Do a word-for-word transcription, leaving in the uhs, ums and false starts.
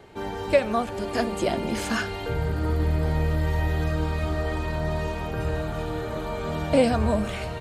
che è morto tanti anni fa. È amore.